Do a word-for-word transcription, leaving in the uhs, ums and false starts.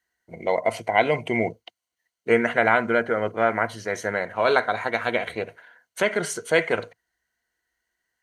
لو وقّفت تعلُّم تموت، لإن إحنا العالم دلوقتي بقى متغيّر ما عادش زي زمان. هاقول لك على حاجة حاجة أخيرة، فاكر الس فاكر